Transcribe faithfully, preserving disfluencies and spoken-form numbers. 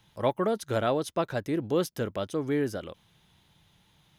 रोकडोच घरा वचपाखातीर बस धरपाचो वेळ जालो.